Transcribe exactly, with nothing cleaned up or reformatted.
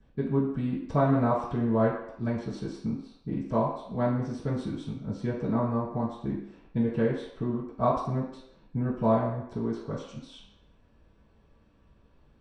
It would be time enough to invite Leng's assistance, he thought, when Missus Bensusan, as yet an unknown quantity in the case, proved obstinate in replying to his questions.